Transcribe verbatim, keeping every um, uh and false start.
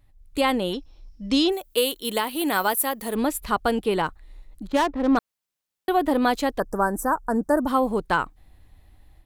त्याने दीन ए इलाही नावाचा धर्म स्थापन केला, ज्या धर्मात सर्व धर्माच्या तत्त्वांचा अंतर्भाव होता.